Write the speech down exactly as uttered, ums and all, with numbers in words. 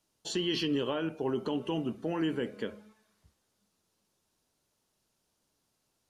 Conseiller général pour le canton de Pont-l'Évêque.